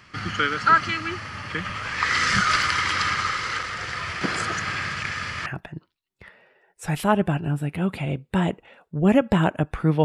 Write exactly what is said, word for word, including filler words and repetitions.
Okay, oui. Okay. Happen. So I thought about it and I was like, okay, but what about approval